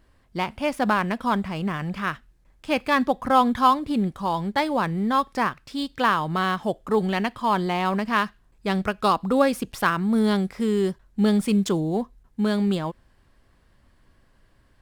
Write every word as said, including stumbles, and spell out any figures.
และเทศบาลนครไถหนานค่ะเขตการปกครองท้องถิ่นของไต้หวันนอกจากที่กล่าวมาหกกรุงและนครแล้วนะคะยังประกอบด้วยสิบสามเมืองคือเมืองซินจูเมืองเหมียว